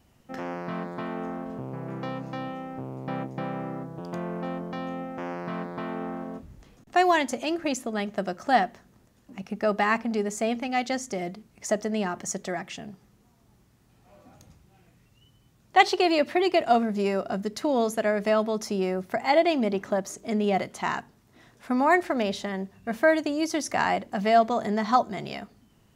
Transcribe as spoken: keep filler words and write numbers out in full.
If I wanted to increase the length of a clip, I could go back and do the same thing I just did, except in the opposite direction. That should give you a pretty good overview of the tools that are available to you for editing MIDI clips in the Edit tab. For more information, refer to the User's Guide available in the Help menu.